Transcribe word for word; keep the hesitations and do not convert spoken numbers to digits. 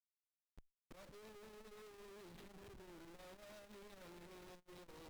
وإن جنود الموالي